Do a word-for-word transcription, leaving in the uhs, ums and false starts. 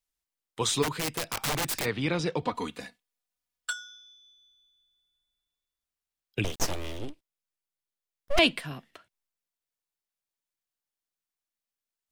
Poslouchejte a anglické výrazy opakujte. Lícení. Makeup.